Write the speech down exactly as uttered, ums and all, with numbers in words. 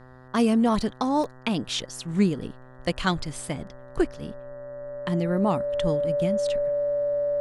"I am not at all anxious, really," the Countess said, quickly, and the remark told against her.